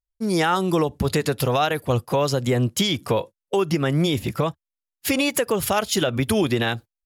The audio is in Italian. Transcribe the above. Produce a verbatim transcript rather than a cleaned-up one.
in ogni angolo potete trovare qualcosa di antico o di magnifico, finite col farci l'abitudine,